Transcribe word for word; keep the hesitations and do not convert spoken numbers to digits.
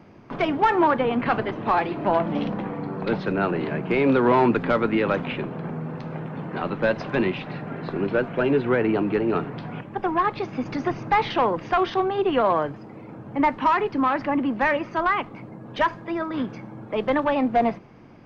Stay one more day and cover this party for me. Listen, Ellie, I came to Rome to cover the election. Now that that's finished, as soon as that plane is ready, I'm getting on it. But the Roger sisters are special, social meteors. And that party tomorrow is going to be very select. Just the elite. They've been away in Venice